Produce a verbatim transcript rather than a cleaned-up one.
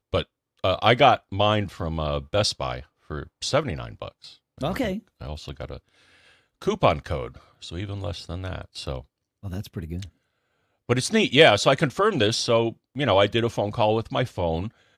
But uh, I got mine from uh, Best Buy for seventy-nine bucks. Okay. I also got a coupon code, so even less than that. So. Well, that's pretty good. But it's neat, yeah. So I confirmed this. So, you know, I did a phone call with my phone.